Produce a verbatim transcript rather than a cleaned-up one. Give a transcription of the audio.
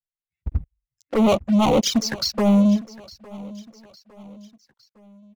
то она очень сексуальная.